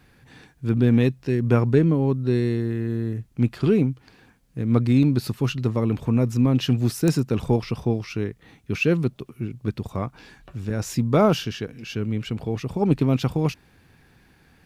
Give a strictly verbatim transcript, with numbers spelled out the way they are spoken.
ובאמת, בהרבה מאוד מקרים, מגיעים בסופו של דבר למכונת זמן שמבוססת על חור שחור שיושב בתוכה, והסיבה ששמים שם חור שחור, מכיוון שהחור